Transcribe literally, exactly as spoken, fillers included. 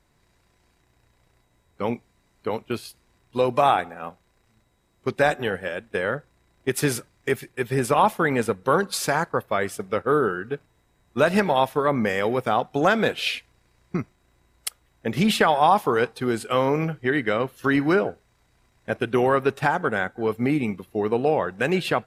Don't, don't just blow by now. Put that in your head there. It's his, if, if his offering is a burnt sacrifice of the herd, let him offer a male without blemish. Hmm. And he shall offer it to his own, here you go, free will, at the door of the tabernacle of meeting before the Lord. Then he shall